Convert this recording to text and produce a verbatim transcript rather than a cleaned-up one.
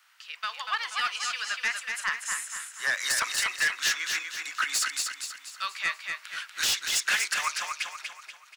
Okay, but what, what is your issue with the betting tax? Yeah, it's something that we should even decrease. Okay, okay, okay. We should discourage our